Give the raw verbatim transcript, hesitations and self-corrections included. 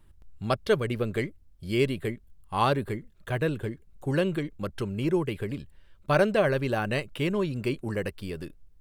மற்ற வடிவங்கள் ஏரிகள், ஆறுகள், கடல்கள், குளங்கள் மற்றும் நீரோடைகளில் பரந்த அளவிலான கேனோயிங்கை உள்ளடக்கியது.